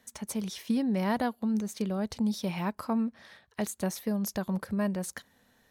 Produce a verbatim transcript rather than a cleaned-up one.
Es ist tatsächlich viel mehr darum, dass die Leute nicht hierher kommen, als dass wir uns darum kümmern, dass